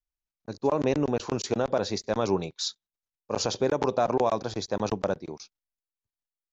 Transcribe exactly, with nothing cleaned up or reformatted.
Actualment només funciona per a sistemes Unix, però s'espera portar-lo a altres sistemes operatius.